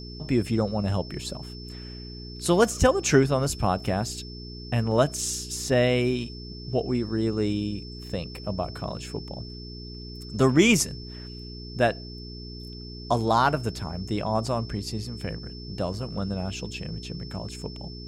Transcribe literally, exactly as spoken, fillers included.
you if you don't want to help yourself. So let's tell the truth on this podcast, and let's say what we really think about college football. The reason that a lot of the time the odds-on preseason favorite doesn't win the national championship in college football